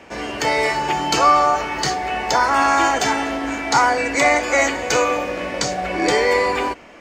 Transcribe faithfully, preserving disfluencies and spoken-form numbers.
Para al viento.